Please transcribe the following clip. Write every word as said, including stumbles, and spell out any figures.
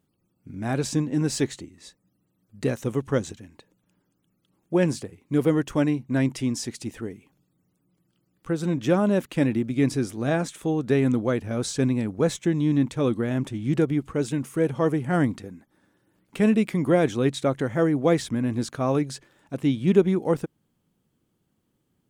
Madison in the sixties. Death of a President. Wednesday, November twentieth, nineteen sixty-three. President John F. Kennedy begins his last full day in the White House sending a Western Union telegram to U W President Fred Harvey Harrington. Kennedy congratulates Doctor Harry Weissman and his colleagues at the U W Ortho...